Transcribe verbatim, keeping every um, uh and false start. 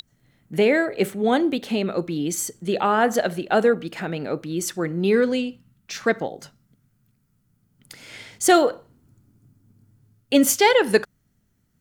There, if one became obese, the odds of the other becoming obese were nearly tripled. So instead of the